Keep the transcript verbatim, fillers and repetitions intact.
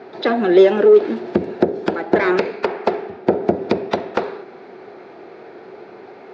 trong mà liền rồi mà trầm